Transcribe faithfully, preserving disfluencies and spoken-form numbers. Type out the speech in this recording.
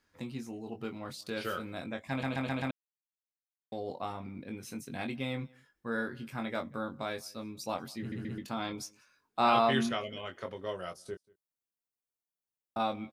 I think he's a little bit more stiff, sure. and that, that kind of kind of kind of um in the Cincinnati game where he kind of got burnt by some slot receiver a few times. Um, Pierce got him on a couple go routes too. Um,